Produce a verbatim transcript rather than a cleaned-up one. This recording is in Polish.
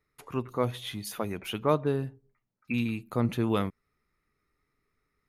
w krótkości swoje przygody i kończyłem